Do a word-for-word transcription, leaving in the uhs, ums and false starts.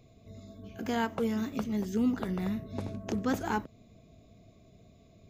अगर आपको यहाँ इसमें जूम करना है तो बस आप